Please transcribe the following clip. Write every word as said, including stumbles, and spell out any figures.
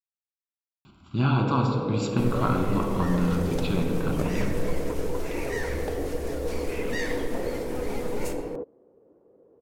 Yeah, I thought we spent quite a lot on the picture and the colors.